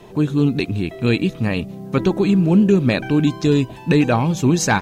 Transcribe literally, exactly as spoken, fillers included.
quê hương Định Nghỉ ngơi ít ngày và tôi có ý muốn đưa mẹ tôi đi chơi đây đó rối rả